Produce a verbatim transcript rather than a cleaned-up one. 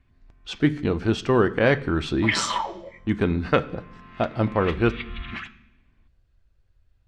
Speaking of historic accuracy, you can... I'm part of his...